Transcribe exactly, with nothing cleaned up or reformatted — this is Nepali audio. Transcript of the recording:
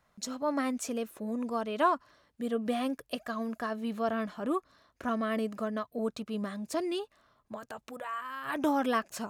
जब मान्छेले फोन गरेर मेरो ब्याङ्क एकाउन्टका विवरणहरू प्रमाणित गर्न ओटिपी माग्छन् नि म त पुरा डर लाग्छ।